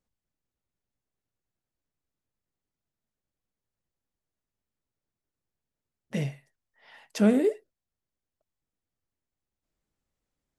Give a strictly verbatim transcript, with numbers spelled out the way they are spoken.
네. 저희,